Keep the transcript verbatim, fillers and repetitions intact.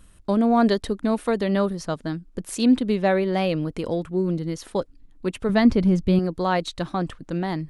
Onawandah took no further notice of them, but seemed to be very lame with the old wound in his foot, which prevented his being obliged to hunt with the men.